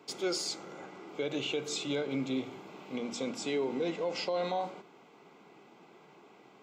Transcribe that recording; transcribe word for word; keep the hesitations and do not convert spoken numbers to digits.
Das werde ich jetzt hier in, die, in den Senseo Milchaufschäumer